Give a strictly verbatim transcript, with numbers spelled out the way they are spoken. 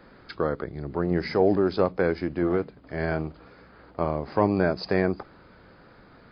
describing. You know, bring your shoulders up as you do it, and uh, from that standpoint,